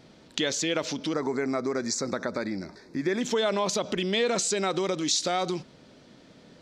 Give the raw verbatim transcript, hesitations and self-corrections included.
que é ser a futura governadora de Santa Catarina. Ideli foi a nossa primeira senadora do Estado,